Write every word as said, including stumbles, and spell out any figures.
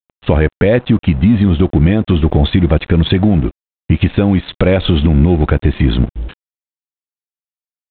só repete o que dizem os documentos do Concílio Vaticano segundo e que são expressos no Novo Catecismo.